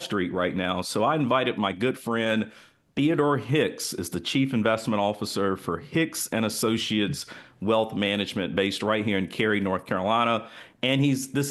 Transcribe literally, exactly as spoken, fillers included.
Street right now. So I invited my good friend Theodore Hicks is the Chief Investment Officer for Hicks and Associates Wealth Management based right here in Cary, North Carolina. And he's this